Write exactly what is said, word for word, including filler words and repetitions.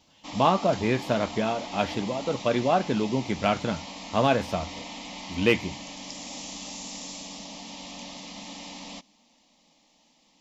माँ का ढेर सारा प्यार, आशीर्वाद और परिवार के लोगों की प्रार्थना हमारे साथ है। लेकिन